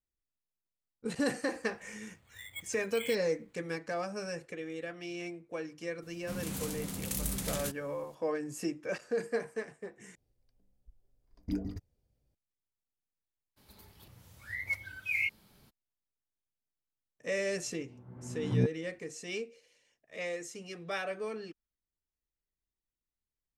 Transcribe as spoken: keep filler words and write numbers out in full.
Siento que, que me acabas de describir a mí en cualquier día del colegio, cuando estaba yo jovencita. Eh, sí, sí, yo diría que sí. Eh, sin embargo,